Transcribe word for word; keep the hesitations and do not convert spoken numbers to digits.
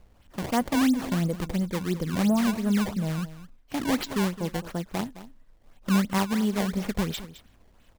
I sat down on the sand and pretended to read the memoirs of a missionary. Can't much do with books like that. In an agony of anticipation.